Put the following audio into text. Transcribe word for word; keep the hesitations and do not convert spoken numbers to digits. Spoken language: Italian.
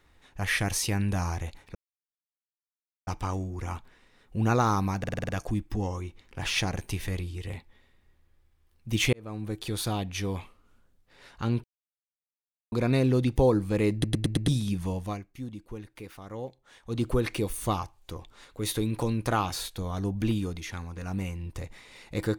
lasciarsi andare, la paura, una lama da, da cui puoi lasciarti ferire. Diceva un vecchio saggio, anche un granello di polvere vivo val più di quel che farò o di quel che ho fatto. Questo in contrasto all'oblio, diciamo, della mente, e che